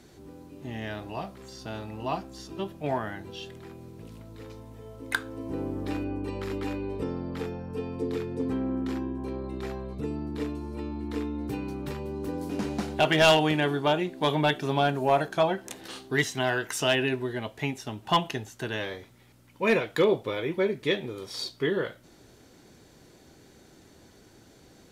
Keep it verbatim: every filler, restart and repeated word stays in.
And lots and lots of orange. Happy Halloween, everybody. Welcome back to the Mind Watercolor. Reese and I are excited. We're going to paint some pumpkins today. Way to go, buddy. Way to get into the spirit.